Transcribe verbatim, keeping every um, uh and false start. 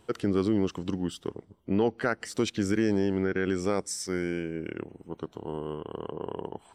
Аткин зайду немножко в другую сторону. Но как с точки зрения именно реализации вот этого